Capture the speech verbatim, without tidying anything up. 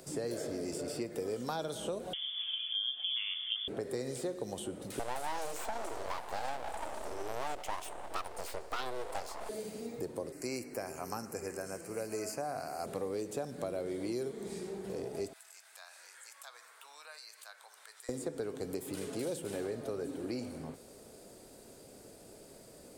seis y diecisiete de marzo. Competencia como subtítulo. La danza, acá muchos participantes, deportistas, amantes de la naturaleza, aprovechan para vivir eh, esta, esta aventura y esta competencia, pero que en definitiva es un evento de turismo.